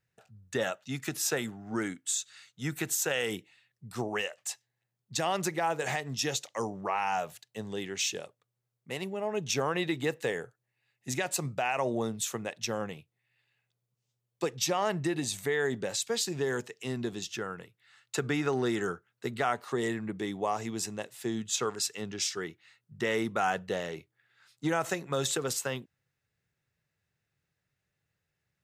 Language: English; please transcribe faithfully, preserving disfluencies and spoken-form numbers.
depth. You could say roots. You could say grit. John's a guy that hadn't just arrived in leadership. Man, he went on a journey to get there. He's got some battle wounds from that journey. But John did his very best, especially there at the end of his journey, to be the leader that God created him to be while he was in that food service industry day by day. You know, I think most of us think,